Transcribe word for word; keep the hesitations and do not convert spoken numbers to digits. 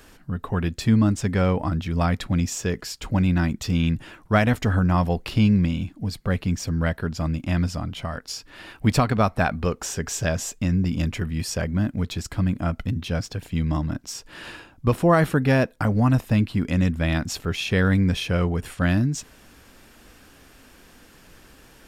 recorded two months ago on July twenty-sixth, twenty nineteen, right after her novel King Me was breaking some records on the Amazon charts. We talk about that book's success in the interview segment, which is coming up in just a few moments. Before I forget, I want to thank you in advance for sharing the show with friends